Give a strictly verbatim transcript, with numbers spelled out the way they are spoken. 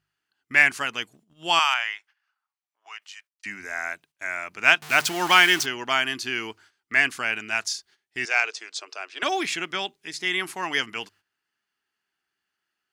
Manfred, like, why would you do that? Uh, but that that's what we're buying into. We're buying into Manfred, and that's his attitude sometimes. You know what we should have built a stadium for, and we haven't built